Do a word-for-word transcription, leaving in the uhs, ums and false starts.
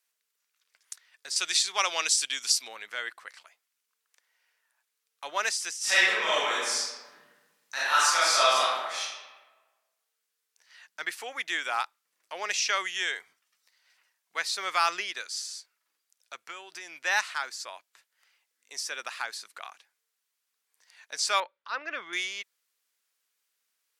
And so this is what I want us to do this morning very quickly. I want us to take a moment and ask ourselves that question. And before we do that, I want to show you where some of our leaders are building their house up instead of the house of God. And so I'm going to read